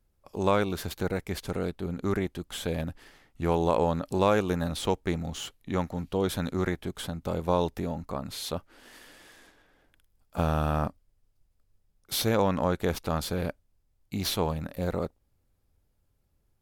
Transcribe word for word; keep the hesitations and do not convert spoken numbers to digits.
laillisesti rekisteröityyn yritykseen, jolla on laillinen sopimus jonkun toisen yrityksen tai valtion kanssa. Ää, se on oikeastaan se isoin ero.